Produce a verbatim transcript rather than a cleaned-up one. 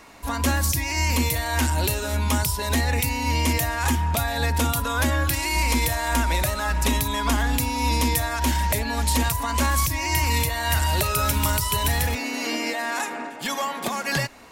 Fantasía, le doy más energía, baile todo el día, mi nena tiene manía, y mucha fantasía, le doy más energía. You gon' party,